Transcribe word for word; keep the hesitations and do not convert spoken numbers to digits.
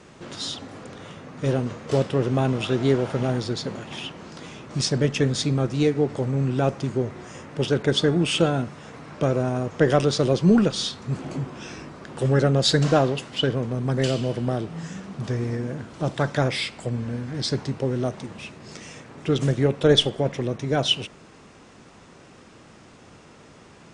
Eran cuatro hermanos de Diego Fernández de Ceballos. Y se me echa encima Diego con un látigo, pues el que se usa para pegarles a las mulas. Como eran hacendados, pues era una manera normal de atacar con ese tipo de látigos. Entonces me dio tres o cuatro latigazos.